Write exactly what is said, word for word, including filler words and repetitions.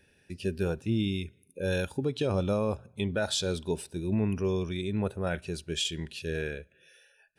که دادی، خوبه که حالا این بخش از گفتگومون رو روی این متمرکز بشیم که